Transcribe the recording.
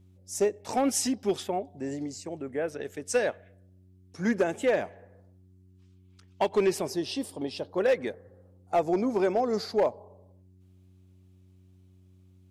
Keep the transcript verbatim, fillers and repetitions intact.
c'est trente-six pour cent des émissions de gaz à effet de serre. Plus d'un tiers. En connaissant ces chiffres, mes chers collègues, avons-nous vraiment le choix ?